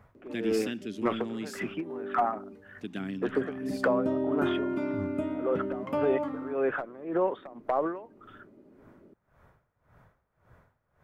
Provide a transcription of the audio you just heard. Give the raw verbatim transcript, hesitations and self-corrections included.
that he sent his one and only son to die on the cross. Los estados de Río de Janeiro, San Pablo,